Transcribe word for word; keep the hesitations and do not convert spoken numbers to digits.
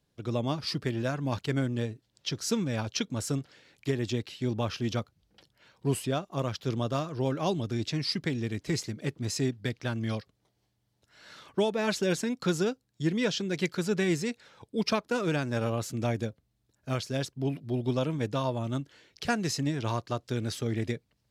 Yargılama, şüpheliler mahkeme önüne çıksın veya çıkmasın gelecek yıl başlayacak. Rusya araştırmada rol almadığı için şüphelileri teslim etmesi beklenmiyor. Rob Erslers'in kızı, yirmi yaşındaki kızı Daisy, uçakta ölenler arasındaydı. Erslers bulguların ve davanın kendisini rahatlattığını söyledi.